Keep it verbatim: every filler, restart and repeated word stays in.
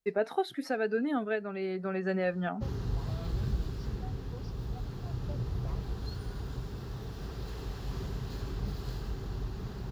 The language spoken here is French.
C'est pas trop ce que ça va donner en vrai dans les, dans les années à venir.